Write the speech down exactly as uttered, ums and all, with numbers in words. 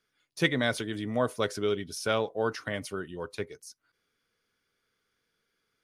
Ticketmaster gives you more flexibility to sell or transfer your tickets.